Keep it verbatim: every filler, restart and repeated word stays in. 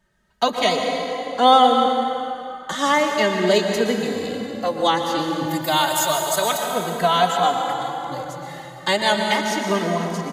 Okay, um, I am late to the game of watching The Godfather. So I watched The Godfather complex, and I'm actually going to watch it